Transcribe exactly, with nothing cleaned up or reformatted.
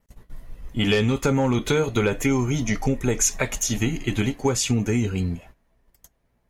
Il est notamment l'auteur de la théorie du complexe activé et de l'équation d'Eyring.